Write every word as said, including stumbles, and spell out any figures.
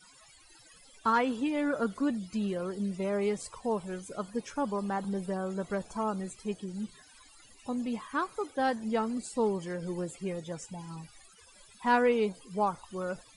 I hear a good deal in various quarters of the trouble Mademoiselle Le Breton is taking on behalf of that young soldier who was here just now, Harry Warkworth.